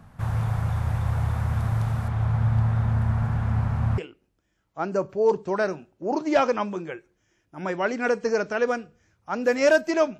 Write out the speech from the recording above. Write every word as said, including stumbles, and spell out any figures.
அந்த போர் தொடரும். உறுதியாக நம்புங்கள். நம்மை வழிநடத்துகிற தலைவன் அந்த நேரத்திலும்